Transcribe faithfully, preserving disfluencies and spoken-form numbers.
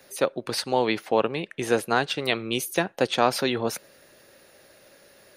у письмовій формі із зазначенням місця та часу його складання.